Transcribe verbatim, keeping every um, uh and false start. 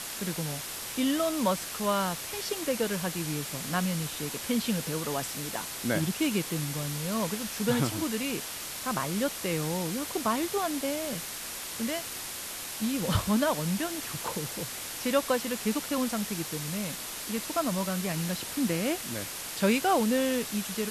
그리고 뭐 일론 머스크와 펜싱 대결을 하기 위해서 남현희 씨에게 펜싱을 배우러 왔습니다. 네. 이렇게 얘기했다는 거 아니에요. 그래서 주변의 친구들이 다 말렸대요. 야, 그거 말도 안 돼. 근데 이 워낙 언변이 좋고 재력 과시를 계속 해온 상태이기 때문에 이게 속아 넘어간 게 아닌가 싶은데 네. 저희가 오늘 이 주제를